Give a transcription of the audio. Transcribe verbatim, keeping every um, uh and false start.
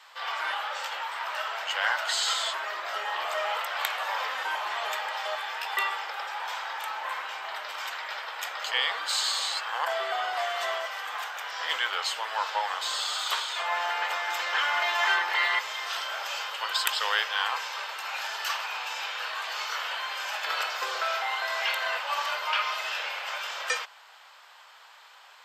Jacks. Kings. No. We can do this. One more bonus. twenty-six oh eight now.